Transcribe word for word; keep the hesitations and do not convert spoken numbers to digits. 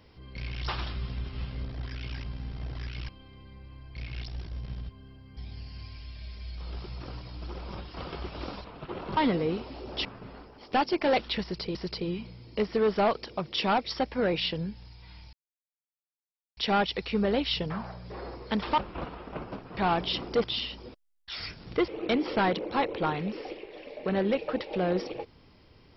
Finally, static electricity is the result of charge separation, charge accumulation, and charge ditch. This inside pipelines, when a liquid flows